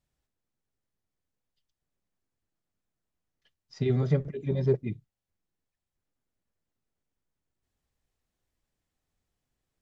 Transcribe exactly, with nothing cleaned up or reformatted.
Sí, uno siempre tiene ese tip.